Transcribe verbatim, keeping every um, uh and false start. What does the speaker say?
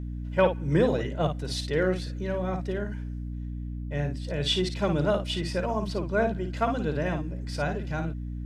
help Millie up the stairs, you know, out there. And as she's coming up, she said, "Oh, I'm so glad to be coming today. I'm excited, kind of